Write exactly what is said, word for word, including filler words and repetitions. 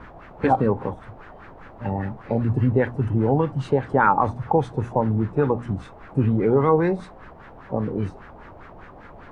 personeelkosten. Uh, en de driehonderddertig driehonderd die zegt, ja, als de kosten van utilities drie euro is, dan is